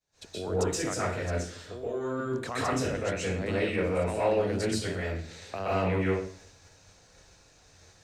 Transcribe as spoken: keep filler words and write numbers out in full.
Or or TikTok TikTok has, has, or content content production, production, right? right? You You have have a a following following on on Instagram. Instagram. Um, Um, you